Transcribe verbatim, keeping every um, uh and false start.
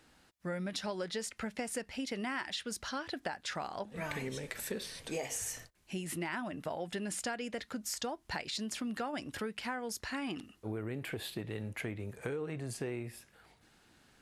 Rheumatologist Professor Peter Nash was part of that trial. Right. Can you make a fist? Yes. He's now involved in a study that could stop patients from going through Carol's pain. We're interested in treating early disease